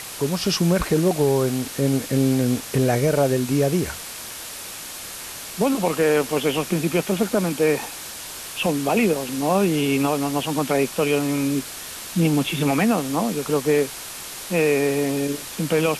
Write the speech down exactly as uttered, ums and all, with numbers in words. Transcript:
¿Cómo se sumerge luego en, en, en, en la guerra del día a día? Bueno, porque pues esos principios perfectamente son válidos, ¿no? Y no, no, no son contradictorios ni, ni muchísimo menos, ¿no? Yo creo que eh, siempre los